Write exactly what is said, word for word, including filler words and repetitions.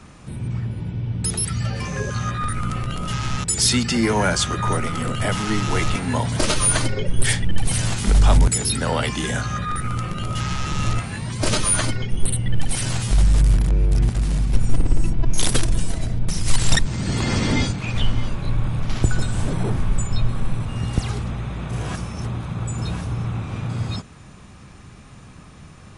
C T O S recording your every waking moment. The public has no idea.